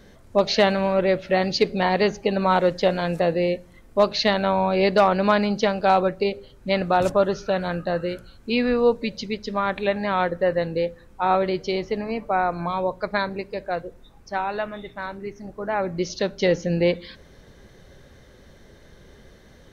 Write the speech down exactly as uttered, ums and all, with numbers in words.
ఒక క్షణం రేపు ఫ్రెండ్షిప్ మ్యారేజ్ కింద మారొచ్చానంటది, ఒక క్షణం ఏదో అనుమానించాం కాబట్టి నేను బలపరుస్తానంటది. ఇవివో పిచ్చి పిచ్చి మాటలన్నీ ఆడుతుందండి. ఆవిడ చేసినవి మా ఒక్క ఫ్యామిలీకే కాదు, చాలామంది ఫ్యామిలీస్ని కూడా ఆవిడ డిస్టర్బ్ చేసింది.